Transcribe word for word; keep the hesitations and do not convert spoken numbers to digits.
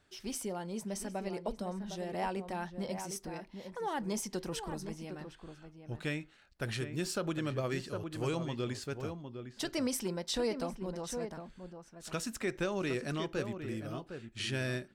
V vysielaní sme sa bavili o tom, že realita neexistuje. No a dnes si to trošku rozvedieme. OK, takže dnes sa budeme baviť o tvojom modeli sveta. Čo ty myslíme? Čo je to model sveta? Z klasickej teórie en el pé vyplýva, že